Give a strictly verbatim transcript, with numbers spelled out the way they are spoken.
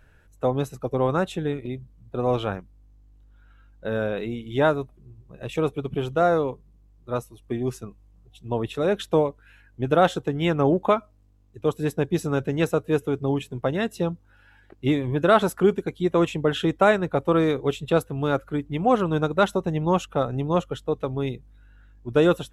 с того места, с которого начали, и продолжаем. И я тут еще раз предупреждаю, раз тут появился новый человек, что мидраш — это не наука, и то, что здесь написано, это не соответствует научным понятиям. И в мидраше скрыты какие-то очень большие тайны, которые очень часто мы открыть не можем, но иногда что-то немножко, немножко что-то мы удается